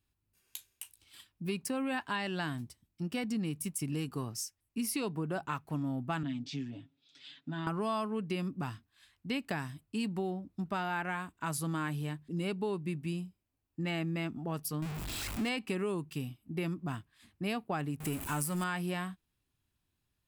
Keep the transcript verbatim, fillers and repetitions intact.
Victoria Island, nke dị n'etiti Lagos, isi obodo akụ na ụba Nigeria, na-arụ ọrụ dị mkpa dịka ịbụ mpaghara azụmahịa na ebe obibi na-eme mkpọtụ, na-ekere òkè dị mkpa n'ịkwalite azụmahịa